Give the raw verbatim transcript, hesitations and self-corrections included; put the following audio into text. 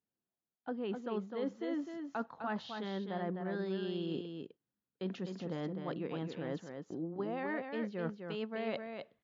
Okay, okay so, so this, this is a question, question that I'm that really, really interested, interested in, what your, what answer, your answer is. is. Where, Where is your, is your favorite, favorite